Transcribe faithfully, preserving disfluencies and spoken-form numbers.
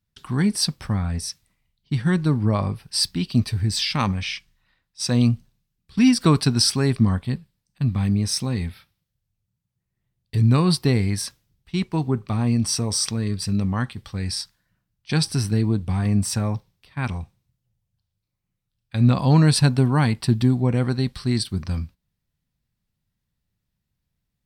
great surprise, he heard the Rav speaking to his shamash, saying, "Please go to the slave market and buy me a slave." In those days, people would buy and sell slaves in the marketplace just as they would buy and sell cattle. And the owners had the right to do whatever they pleased with them.